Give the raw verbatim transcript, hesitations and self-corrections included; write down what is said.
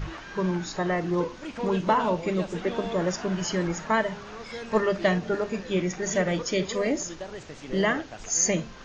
con un salario muy bajo que no cumple con todas las condiciones para. Por lo tanto, lo que quiere expresar ahí Checho es la C.